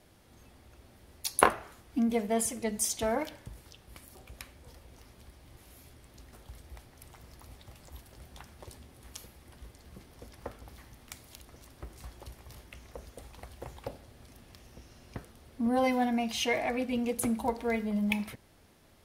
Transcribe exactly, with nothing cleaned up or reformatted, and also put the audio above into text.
And give this a good stir. Really want to make sure everything gets incorporated in there.